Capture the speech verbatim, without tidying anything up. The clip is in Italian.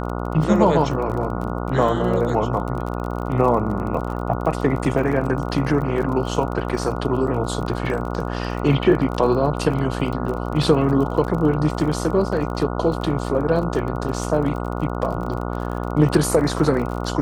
Non lo No, no, faccio no, più. no, no, No, non non lo Remo, faccio no. più. No, no, no. A parte che ti fai le canne tutti i giorni e lo so perché sento l'odore, non sono deficiente. E in più hai pippato davanti a mio figlio. Io sono venuto qua proprio per dirti questa cosa e ti ho colto in flagrante mentre stavi pippando. Mentre stavi, scusami, scusami.